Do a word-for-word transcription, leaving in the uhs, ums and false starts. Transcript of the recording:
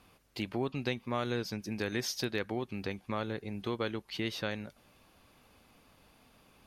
Die Bodendenkmale sind in der Liste der Bodendenkmale in Doberlug-Kirchhain